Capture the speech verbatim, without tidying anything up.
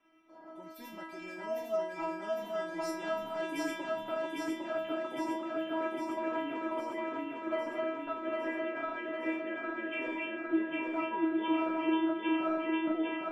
conferma che Leonora è una nonna cristiana